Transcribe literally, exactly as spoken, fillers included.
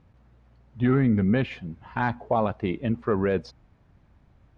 During the mission, high-quality infrared